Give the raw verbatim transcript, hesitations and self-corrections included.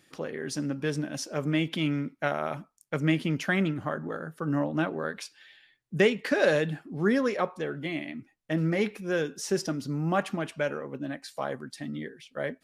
players in the business of making uh, of making training hardware for neural networks, they could really up their game and make the systems much, much better over the next five or ten years, right?